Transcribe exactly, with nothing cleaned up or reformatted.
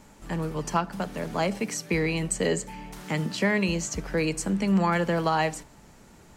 and we will talk about their life experiences and journeys to create something more out of their lives.